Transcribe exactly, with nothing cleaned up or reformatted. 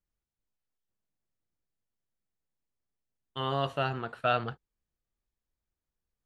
اه، فاهمك فاهمك.